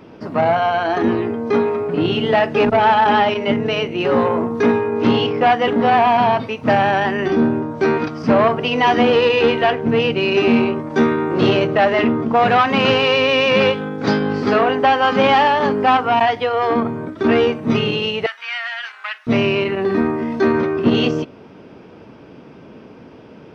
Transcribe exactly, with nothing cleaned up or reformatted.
Y la que va en el medio, hija del capitán, sobrina del alférez, nieta del coronel, soldado de a caballo, retírate al cuartel.